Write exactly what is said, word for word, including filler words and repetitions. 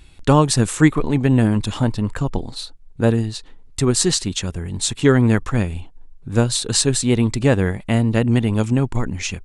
Dogs have frequently been known to hunt in couples, that is, to assist each other in securing their prey, thus associating together and admitting of no partnership.